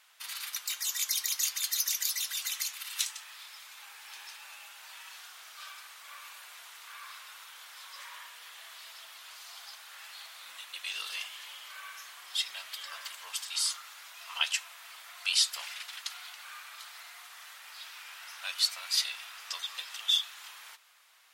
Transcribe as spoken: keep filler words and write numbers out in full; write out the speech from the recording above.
individuo de Sinanthus rostris macho visto a distancia de dos metros.